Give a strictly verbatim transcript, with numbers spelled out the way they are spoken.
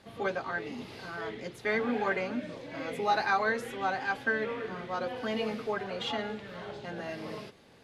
for the Army. Um, it's very rewarding. Uh, it's a lot of hours, a lot of effort, a lot of planning and coordination, and then